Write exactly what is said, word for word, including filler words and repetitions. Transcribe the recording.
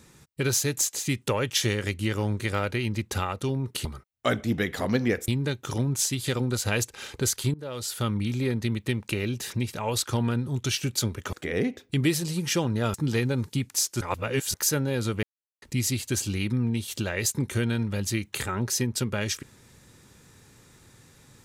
Ja, das setzt die deutsche Regierung gerade in die Tat um. Und die bekommen jetzt Kindergrundsicherung, das heißt, dass Kinder aus Familien, die mit dem Geld nicht auskommen, Unterstützung bekommen. Geld? Im Wesentlichen schon, ja. In Ländern gibt es Erwachsene, also die sich das Leben nicht leisten können, weil sie krank sind zum Beispiel.